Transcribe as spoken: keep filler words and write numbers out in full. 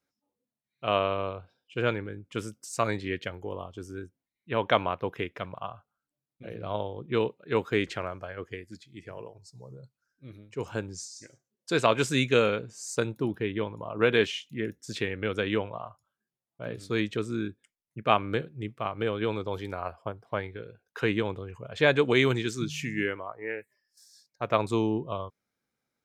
呃，就像你们就是上一集也讲过啦，就是要干嘛都可以干嘛，嗯、然后又又可以抢篮板，又可以自己一条龙什么的，嗯哼，就很、yeah. 最少就是一个深度可以用的嘛。Reddish 也之前也没有在用啊，哎、嗯，所以就是你把没你把没有用的东西拿换换一个可以用的东西回来。现在就唯一问题就是续约嘛，因为他当初呃